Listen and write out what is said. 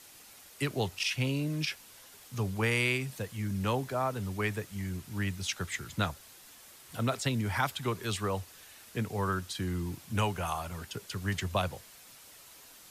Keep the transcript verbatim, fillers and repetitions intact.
It will change the way that you know God and the way that you read the scriptures. Now, I'm not saying you have to go to Israel in order to know God or to, to read your Bible.